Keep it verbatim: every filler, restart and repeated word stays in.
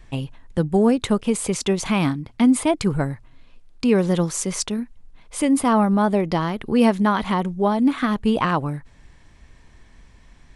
The boy took his sister's hand and said to her, "Dear little sister, since our mother died, we have not had one happy hour.